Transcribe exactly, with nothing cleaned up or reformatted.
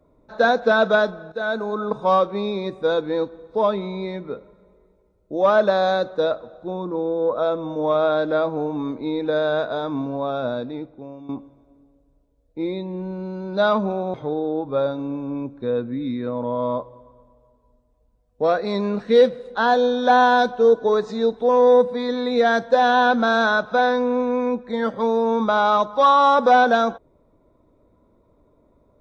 تتبدل الخبيث بالطيب ولا تأكلوا أموالهم إلى أموالكم إنه حوبا كبيرا وإن خف ألا تقسطوا في اليتامى فانكحوا ما طاب لكم